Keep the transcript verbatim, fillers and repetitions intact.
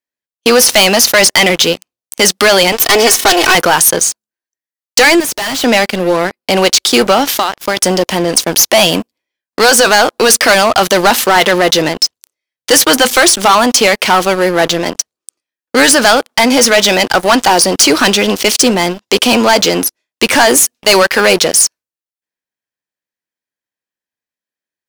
He was famous for his energy, his brilliance, and his funny eyeglasses. During the Spanish-American War, in which Cuba fought for its independence from Spain, Roosevelt was colonel of the Rough Rider Regiment. This was the first volunteer cavalry regiment. Roosevelt and his regiment of one thousand two hundred fifty men became legends because they were courageous.